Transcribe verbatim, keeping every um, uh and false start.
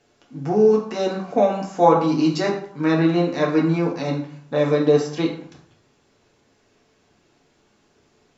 Bo Tien Home for the Aged, Merryn Avenue and Lavender Street.